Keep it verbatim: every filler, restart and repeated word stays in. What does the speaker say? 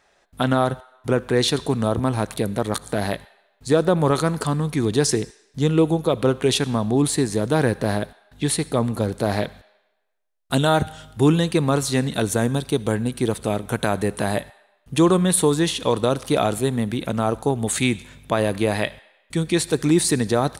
अनार blood pressure को normal हद के अंदर रखता है। ज़्यादा मुरगन खानों की वजह से जिन लोगों का ब्लड प्रेशर मामूल से ज़्यादा रहता है ये उसे कम करता है। अनार भूलने के मर्ज यानी अल्जाइमर के बढ़ने की रफ्तार घटा देता है। जोड़ों में सोजिश और दर्द के आर्जे में भी अनार को मुफीद पाया गया है क्योंकि इस तकलीफ से निजात